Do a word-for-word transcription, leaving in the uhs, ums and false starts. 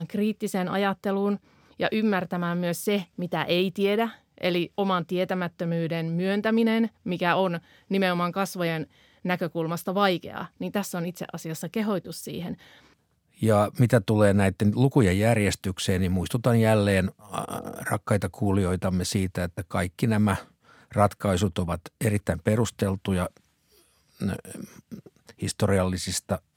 kriittiseen ajatteluun ja ymmärtämään myös se, mitä ei tiedä, eli oman tietämättömyyden myöntäminen, mikä on nimenomaan kasvojen näkökulmasta vaikeaa, niin tässä on itse asiassa kehoitus siihen. Ja mitä tulee näiden lukujen järjestykseen, niin muistutan jälleen rakkaita kuulijoitamme siitä, että kaikki nämä ratkaisut ovat erittäin perusteltuja historiallisista